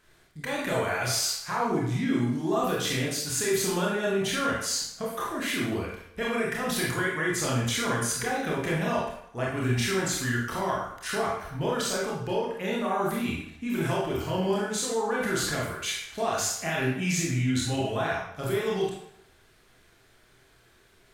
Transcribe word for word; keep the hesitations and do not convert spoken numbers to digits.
Geico asks, how would you love a chance to save some money on insurance? Of course you would. And when it comes to great rates on insurance, Geico can help. Like with insurance for your car, truck, motorcycle, boat, and R V. Even help with homeowners or renters coverage. Plus, add an easy-to-use mobile app available